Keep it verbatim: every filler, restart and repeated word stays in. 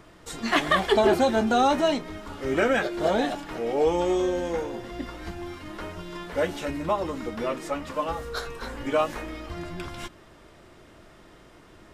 Muhtarsa ben daha acayip. Öyle mi? Tabii. Oo. Ben kendime alındım yani sanki bana bir an